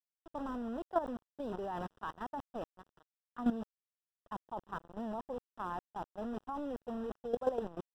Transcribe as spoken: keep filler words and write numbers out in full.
ประมาณไม่เกินสี่เดือนนะคะน่าจะเห็นนะคะอันนี้สอบถามนิดนึงว่าคุณลูกค้าแบบได้มีช่องมีเป็น YouTube อะไรอย่างนี้